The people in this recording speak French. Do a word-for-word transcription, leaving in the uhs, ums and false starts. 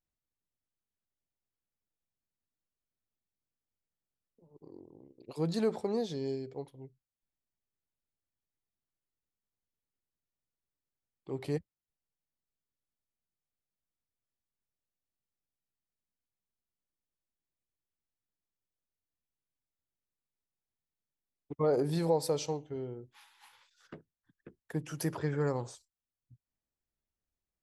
Redis le premier, j'ai pas entendu. Ok. Ouais, vivre en sachant que, que tout est prévu à l'avance.